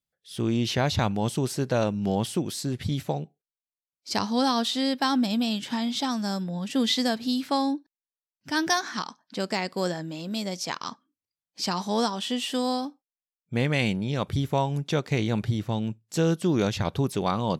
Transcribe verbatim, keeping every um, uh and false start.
属于小小魔术师的魔术师披风。小虎老师帮美美穿上了魔术师的披风，刚刚好就盖过了美美的脚。小虎老师说，美美，你有披风就可以用披风遮住有小兔子玩偶